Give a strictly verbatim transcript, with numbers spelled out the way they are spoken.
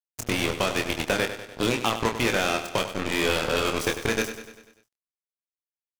baze militare în apropierea spațiului rusește. Credeți